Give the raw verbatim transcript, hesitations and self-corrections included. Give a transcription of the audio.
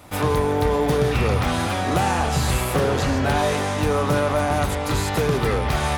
Throw away the last first night you'll ever have to stay there.